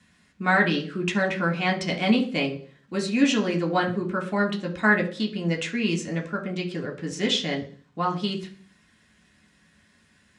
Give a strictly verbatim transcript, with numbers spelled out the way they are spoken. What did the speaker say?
Marty, who turned her hand to anything, was usually the one who performed the part of keeping the trees in a perpendicular position, while Heath